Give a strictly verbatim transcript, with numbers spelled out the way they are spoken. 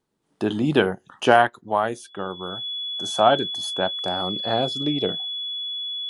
The leader, Jack Weisgerber, decided to step down as leader.